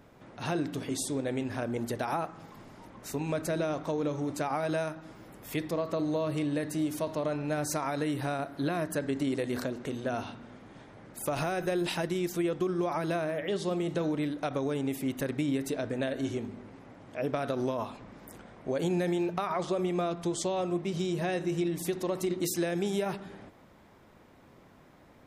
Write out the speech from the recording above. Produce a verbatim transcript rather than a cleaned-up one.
هل تحسون منها من جدعاء. ثم تلا قوله تعالى فطرة الله التي فطر الناس عليها لا تبديل لخلق الله. فهذا الحديث يدل على عظم دور الأبوين في تربية أبنائهم. عباد الله، وإن من أعظم ما تصان به هذه الفطرة الإسلامية